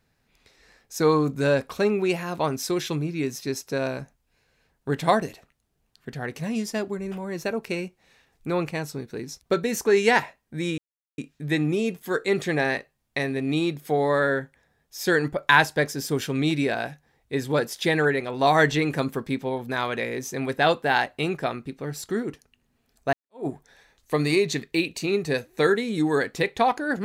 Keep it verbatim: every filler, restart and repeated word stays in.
So the cling we have on social media is just uh, retarded. Retarded. Can I use that word anymore? Is that okay? No one cancel me, please. But basically, yeah, the the need for internet and the need for certain aspects of social media is what's generating a large income for people nowadays. And without that income, people are screwed. Like, oh, from the age of eighteen to thirty, you were a TikToker?